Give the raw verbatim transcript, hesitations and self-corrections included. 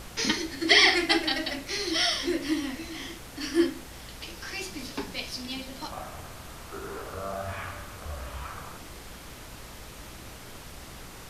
Crispy bits from the end of the pot.